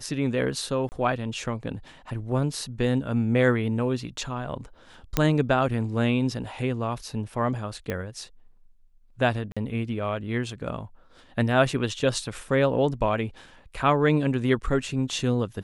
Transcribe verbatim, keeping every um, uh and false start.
sitting there so white and shrunken, had once been a merry, noisy child, playing about in lanes and haylofts and farmhouse garrets. That had been eighty-odd years ago, and now she was just a frail old body, cowering under the approaching chill of the